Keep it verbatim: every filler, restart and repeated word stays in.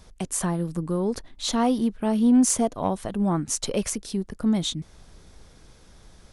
At sight of the gold, Shah Ibrahim set off at once to execute the commission.